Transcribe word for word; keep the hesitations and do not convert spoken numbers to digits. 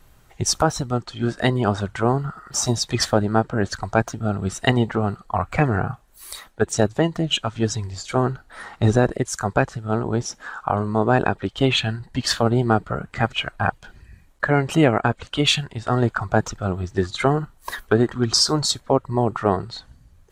It's possible to use any other drone, since Pix four D Mapper is compatible with any drone or camera, but the advantage of using this drone is that it's compatible with our mobile application Pix four D Mapper Capture app. Currently our application is only compatible with this drone, but it will soon support more drones.